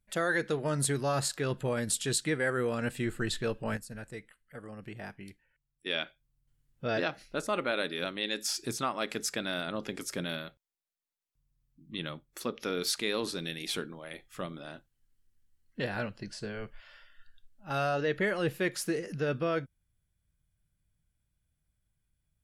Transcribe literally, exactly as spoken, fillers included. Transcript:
Target the ones who lost skill points. Just give everyone a few free skill points, and I think everyone will be happy. Yeah. But yeah, that's not a bad idea. I mean, it's it's not like it's gonna. I don't think it's gonna, you know, flip the scales in any certain way from that. Yeah, I don't think so. Uh, they apparently fixed the the bug